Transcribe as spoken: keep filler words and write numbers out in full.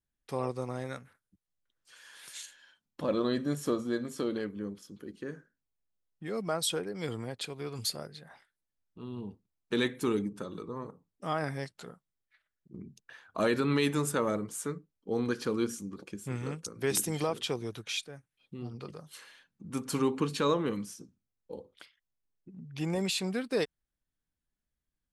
Thor'dan aynen. Paranoid'in sözlerini söyleyebiliyor musun peki? Yo, ben söylemiyorum ya, çalıyordum sadece. Hmm. Elektro gitarla değil mi? Aynen, Hector. Hmm. Iron Maiden sever misin? Onu da çalıyorsundur Hı kesin hı. zaten diye Wasting Love düşünüyorum. çalıyorduk işte. Hmm. Onda da. The Trooper çalamıyor musun? O. Dinlemişimdir de